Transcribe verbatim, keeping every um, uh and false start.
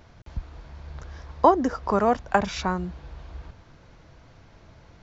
отдых курорт аршан